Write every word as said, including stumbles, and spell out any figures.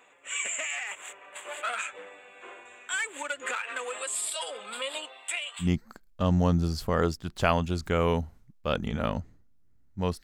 I would have gotten away with so many things. Unique um, ones as far as the challenges go, but you know, most